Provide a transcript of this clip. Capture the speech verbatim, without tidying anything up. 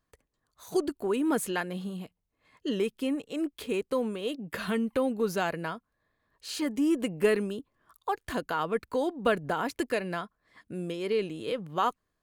خود کوئی مسئلہ نہیں ہے، لیکن ان کھیتوں میں گھنٹوں گزارنا، شدید گرمی اور تھکاوٹ کو برداشت کرنا میرے لیے واقعی